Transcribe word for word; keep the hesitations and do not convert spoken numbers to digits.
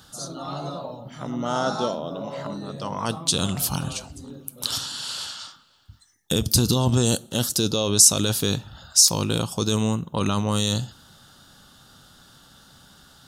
محمد و آل محمد عجل فرجهم. ابتدا به اقتدا به سلف صالح خودمون، علمای